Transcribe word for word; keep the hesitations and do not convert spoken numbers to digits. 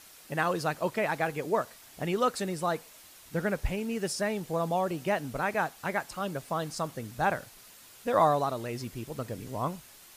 And now he's like, okay, I got to get work. And he looks and he's like, they're going to pay me the same for what I'm already getting, but I got I got time to find something better. There are a lot of lazy people, don't get me wrong.